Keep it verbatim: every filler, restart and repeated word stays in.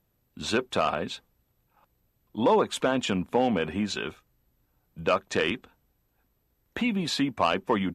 zip ties, low-expansion foam adhesive, duct tape, P V C pipe for utility